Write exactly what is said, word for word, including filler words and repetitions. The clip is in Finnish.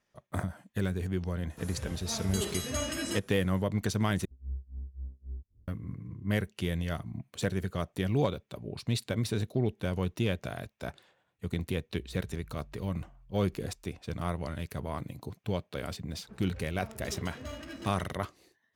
eläinten hyvinvoinnin edistämisessä myöskin eteen on, mikä sä mainitsit, merkkien ja sertifikaattien luotettavuus. Mistä, mistä se kuluttaja voi tietää, että jokin tietty sertifikaatti on oikeasti sen arvoinen, eikä vaan niin kuin tuottaja sinne kylkeen lätkäisemä tarra?